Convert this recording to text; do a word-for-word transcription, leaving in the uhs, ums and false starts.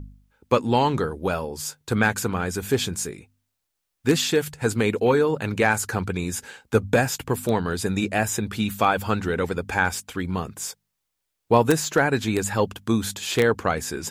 but longer wells to maximize efficiency. This shift has made oil and gas companies the best performers in the S and P five hundred over the past three months. While this strategy has helped boost share prices,